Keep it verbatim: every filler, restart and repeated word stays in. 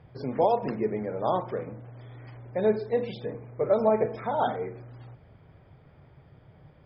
is involved in giving in an offering. And it's interesting, but unlike a tithe,